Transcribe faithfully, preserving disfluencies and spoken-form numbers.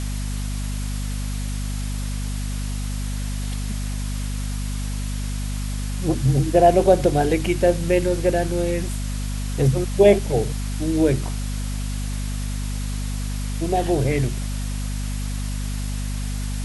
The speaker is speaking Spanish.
Un, un grano, cuanto más le quitas, menos grano es. Es un hueco, un hueco, un agujero.